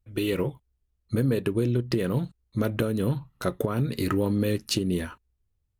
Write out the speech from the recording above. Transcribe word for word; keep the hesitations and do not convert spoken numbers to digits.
Biro me medo wel lutino ma donyo ka kwan i rwom me cinia.